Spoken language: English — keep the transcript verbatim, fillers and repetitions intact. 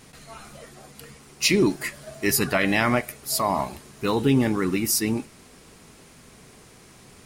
"Juke" is a dynamic song, building and releasing